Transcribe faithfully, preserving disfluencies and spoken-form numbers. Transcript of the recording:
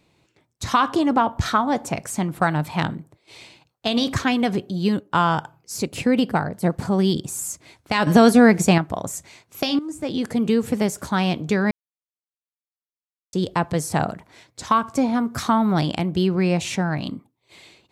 talking about politics in front of him, any kind of uh, security guards or police. That those are examples. Things that you can do for this client during the episode. Talk to him calmly and be reassuring.